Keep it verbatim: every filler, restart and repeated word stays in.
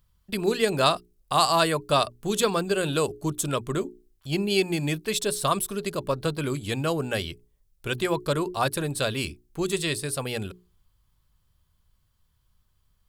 వాటి మూల్యంగా ఆ ఆ యొక్క పూజ మందిరంలో కూర్చున్నప్పుడు ఇన్ని ఇన్ని నిర్దిష్ట సాంస్కృతిక పద్ధతులు ఎన్నో ఉన్నాయి. ప్రతి ఒక్కరూ ఆచరించాలి పూజ చేసే సమయంలో.